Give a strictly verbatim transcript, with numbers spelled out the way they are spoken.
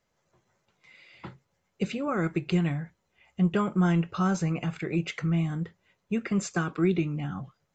If you are a beginner, and don't mind pausing after each command, you can stop reading now.